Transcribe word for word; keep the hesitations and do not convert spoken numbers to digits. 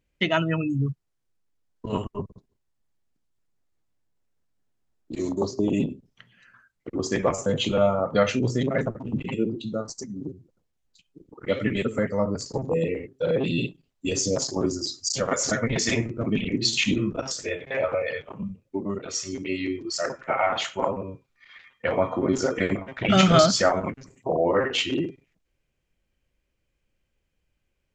chegar no mesmo nível. Uhum. Eu gostei, eu gostei bastante da. Eu acho que eu gostei mais da primeira do que da segunda. Porque a primeira foi aquela descoberta e, e assim, as coisas. Você já vai, você vai conhecendo também o estilo da série. Ela é um humor assim, meio sarcástico, ela é uma coisa, é uma crítica Aham. social muito forte.